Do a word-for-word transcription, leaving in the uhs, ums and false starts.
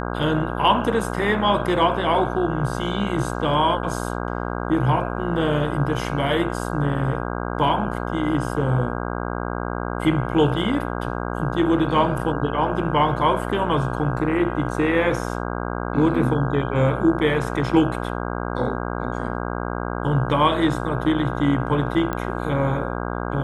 Ein anderes Thema, gerade auch um Sie, ist das, wir hatten äh, in der Schweiz eine Bank, die ist äh, implodiert und die wurde dann von der anderen Bank aufgenommen, also konkret die C S wurde von Mhm. der äh, U B S geschluckt. Oh, okay. Und da ist natürlich die Politik äh,